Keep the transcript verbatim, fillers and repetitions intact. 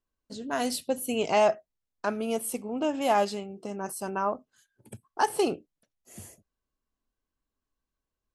Demais, tipo assim, é a minha segunda viagem internacional. Assim,